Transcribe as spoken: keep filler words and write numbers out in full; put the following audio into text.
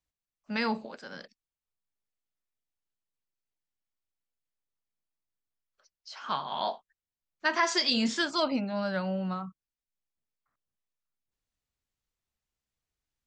没有活着的人，好，那他是影视作品中的人物吗？